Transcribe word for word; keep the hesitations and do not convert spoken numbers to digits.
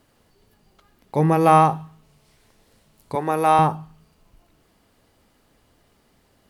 Komala, komala.